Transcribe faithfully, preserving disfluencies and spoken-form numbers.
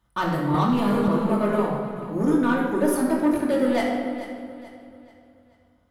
அந்த மாமியாரும் மருமகளும் ஒரு நாள் கூட சண்டை போட்டுக்கிட்டது இல்ல.